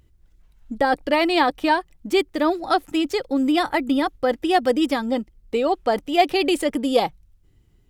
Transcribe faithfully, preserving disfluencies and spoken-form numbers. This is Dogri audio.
डाक्टरै ने आखेआ जे त्र'ऊं हफ्तें च उं'दियां हड्डियां परतियै बधी जाङन ते ओह् परतियै खेढी सकदी ऐ।